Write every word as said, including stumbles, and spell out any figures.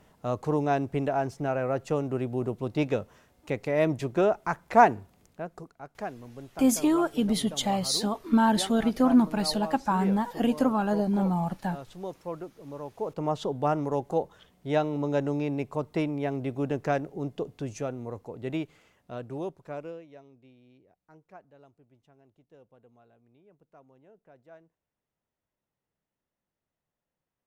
uh, kurungan pindaan senarai racun dua ribu dua puluh tiga. K K M juga akan Teseo ebbe successo, ma al suo ritorno presso la capanna ritrovò la donna morta. Semua produk merokok termasuk bahan merokok yang mengandungi nikotin yang digunakan untuk tujuan merokok. Jadi dua perkara yang diangkat dalam perbincangan kita pada malam ini. Yang pertamanya kajian